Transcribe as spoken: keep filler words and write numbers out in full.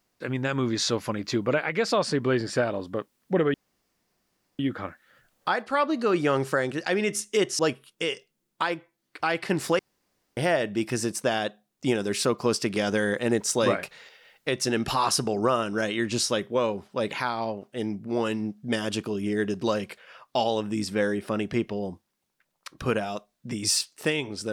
I mean, that movie is so funny too. But I, I guess I'll say Blazing Saddles. But what about you, Connor? I'd probably go Young Frank. I mean, it's it's like it, I I conflate my head because it's that, you know, they're so close together, and it's like right. it's an impossible run, right? You're just like, whoa, like how in one magical year did like all of these very funny people put out these things that